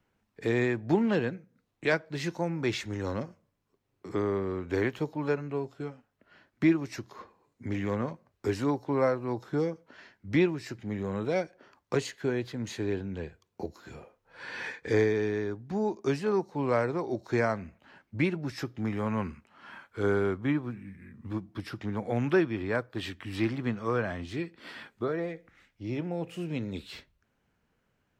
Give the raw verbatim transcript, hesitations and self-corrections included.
E, bunların yaklaşık on beş milyonu e, devlet okullarında okuyor. bir buçuk milyonu özel okullarda okuyor. bir buçuk milyonu da açık öğretim liselerinde okuyor. E, bu özel okullarda okuyan bir buçuk milyonun e, bir buçuk milyon onda biri yaklaşık yüz elli bin öğrenci böyle yirmi otuz binlik